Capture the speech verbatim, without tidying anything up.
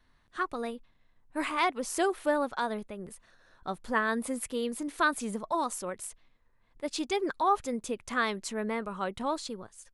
Happily, her head was so full of other things, of plans and schemes and fancies of all sorts, that she didn't often take time to remember how tall she was.